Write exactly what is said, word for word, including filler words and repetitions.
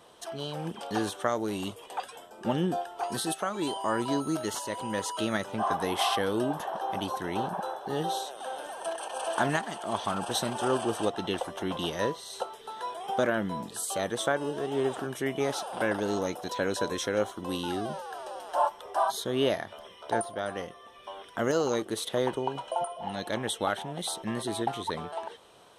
game. This is probably one. This is probably arguably the second best game I think that they showed at E three. This. I'm not one hundred percent thrilled with what they did for three D S, but I'm satisfied with what they did for three D S. But I really like the titles that they showed off for Wii U. So yeah, that's about it. I really like this title. And, like, I'm just watching this, and this is interesting.